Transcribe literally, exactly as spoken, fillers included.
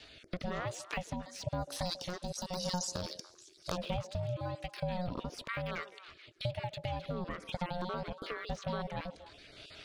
At last, I saw the smoke from the cabins on the hillside, and hastily moored the canoe and sprang off, eager to bear home after the long and perilous wandering.